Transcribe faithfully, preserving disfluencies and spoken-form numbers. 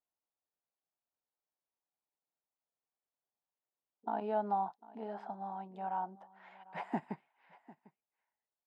No, io no, io sono ignorante.